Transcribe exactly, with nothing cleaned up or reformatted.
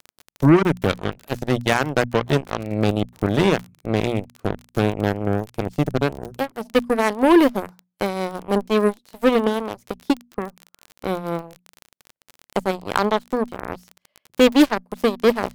burde gøre ondt. Altså det er hjernen, der går ind og manipulerer med en på, på en eller anden måde. Kan man sige det på den måde? Ja, altså det kunne være en mulighed. Øh, men det er jo selvfølgelig noget, man skal kigge på. Øh, altså i andre studier også. Det vi har kunne se i det her